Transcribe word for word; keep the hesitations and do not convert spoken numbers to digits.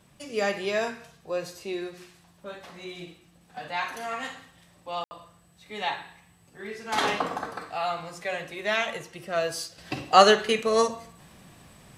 The idea was to put the adapter on it. Well, screw that. The reason I um, was going to do that is because other people